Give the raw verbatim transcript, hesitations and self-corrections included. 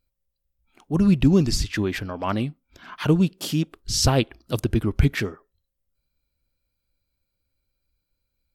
What do we do in this situation, Armani? How do we keep sight of the bigger picture?